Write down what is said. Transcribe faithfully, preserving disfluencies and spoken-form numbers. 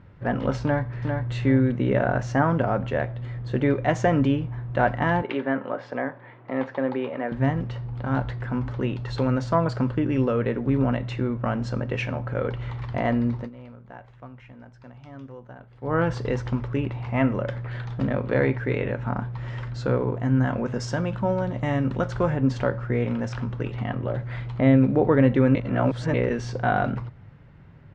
event listener to the uh, sound object. So do snd.add event listener, and it's going to be an event.complete. So when the song is completely loaded, we want it to run some additional code, and the name of that function that's going to handle that for us is complete handler. I know, very creative, huh? So end that with a semicolon, and let's go ahead and start creating this complete handler. And what we're going to do in, in is um,